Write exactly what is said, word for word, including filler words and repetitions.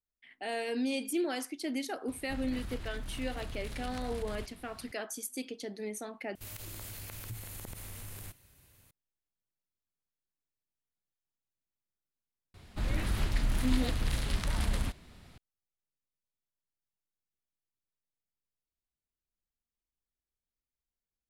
Euh, mais dis-moi, est-ce que tu as déjà offert une de tes peintures à quelqu'un ou euh, tu as fait un truc artistique et tu as donné ça en cadeau? Mhm.